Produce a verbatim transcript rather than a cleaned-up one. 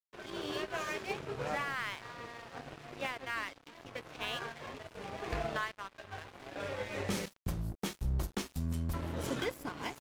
that, yeah, that, see the tank, live Optimus. So this sauce